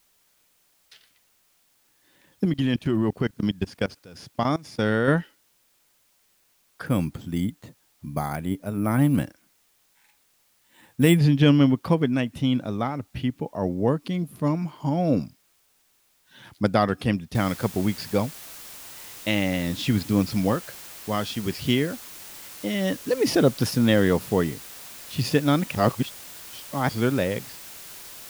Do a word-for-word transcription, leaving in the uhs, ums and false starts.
Let me get into it real quick. Let me discuss the sponsor. Complete body alignment. Ladies and gentlemen, with COVID nineteen, a lot of people are working from home. My daughter came to town a couple weeks ago, and she was doing some work while she was here. And let me set up the scenario for you. She's sitting on the couch, crosses her legs,